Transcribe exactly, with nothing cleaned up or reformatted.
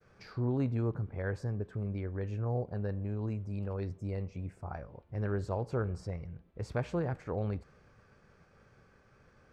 truly do a comparison between the original and the newly denoised D N G file, and the results are insane, especially after only